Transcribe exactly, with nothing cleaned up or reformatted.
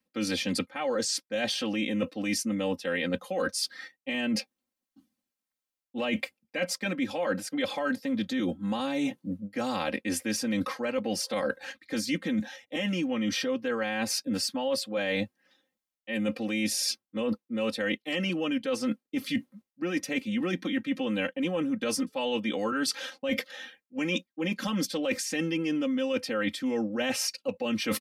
positions of power, especially in the police and the military and the courts. And like, that's going to be hard. It's going to be a hard thing to do. My God, is this an incredible start? Because you can, anyone who showed their ass in the smallest way, in the police, mil- military, anyone who doesn't, if you really take it, you really put your people in there, anyone who doesn't follow the orders, like when he, when he comes to like sending in the military to arrest a bunch of